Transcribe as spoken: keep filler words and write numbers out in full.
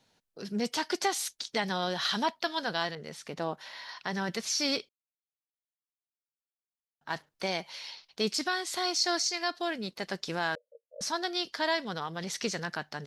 めちゃくちゃ好き、あの、ハマったものがあるんですけど、あの、私、あって、で、一番最初シンガポールに行った時は、そんなに辛いものあまり好きじゃなかったん